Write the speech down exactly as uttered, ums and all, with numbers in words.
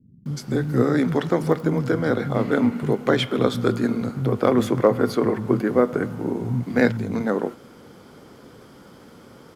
Este că importăm foarte multe mere. Avem vreo paisprezece la sută din totalul suprafețelor cultivate cu mere din Uniunea Europeană.